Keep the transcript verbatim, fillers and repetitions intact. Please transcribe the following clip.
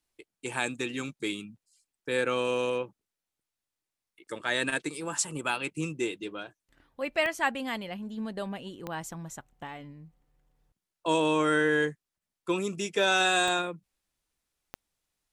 i-handle yung pain. Pero kung kaya nating iwasan, eh, bakit hindi, di ba? Uy, pero sabi nga nila, hindi mo daw maiiwasang masaktan. Or kung hindi ka